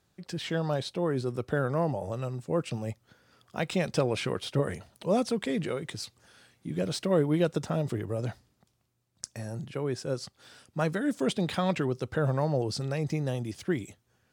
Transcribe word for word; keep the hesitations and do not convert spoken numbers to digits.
like to share my stories of the paranormal, and unfortunately, I can't tell a short story. Well, that's okay, Joey, because you got a story. We got the time for you, brother. And Joey says, my very first encounter with the paranormal was in nineteen ninety-three.